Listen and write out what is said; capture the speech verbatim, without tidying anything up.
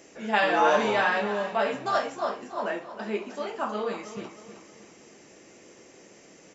ya ya I mean ya I know but it's not it's not it's not like okay it's only comfortable when you sleep